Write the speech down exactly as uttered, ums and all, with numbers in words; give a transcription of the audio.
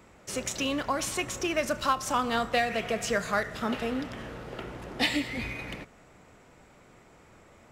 sixteen or sixty, there's a pop song out there that gets your heart pumping.